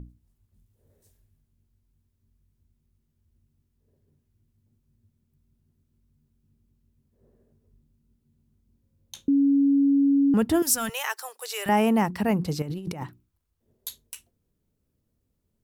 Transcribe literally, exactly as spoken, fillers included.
Mutum zaune a kan kujera yana karanta jarida.